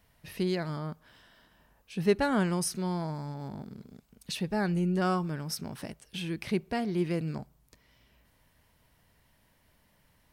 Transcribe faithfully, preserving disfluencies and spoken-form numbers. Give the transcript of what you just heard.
fais un... Je fais pas un lancement... En... Je fais pas un énorme lancement, en fait. Je crée pas l'événement.